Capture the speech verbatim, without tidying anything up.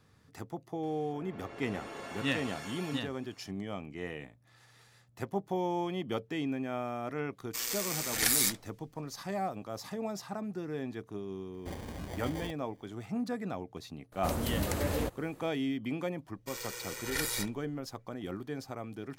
대포폰이 몇 개냐, 몇 예. 대냐 이 문제가 예. 이제 중요한 게 대포폰이 몇 대 있느냐를 그 추적을 하다 보면 이 대포폰을 사야, 그러니까 사용한 사람들의 이제 그 면면이 나올 것이고 행적이 나올 것이니까 예. 그러니까 이 민간인 불법 사찰 그리고 증거인멸 사건에 연루된 사람들을